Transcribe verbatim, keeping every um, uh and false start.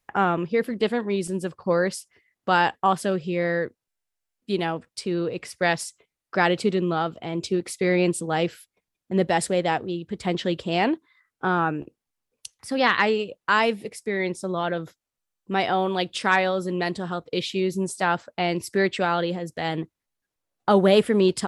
Um, here for different reasons, of course, but also here, you know, to express gratitude and love and to experience life in the best way that we potentially can. Um, so yeah, I, I've experienced a lot of my own like trials and mental health issues and stuff. And spirituality has been a way for me to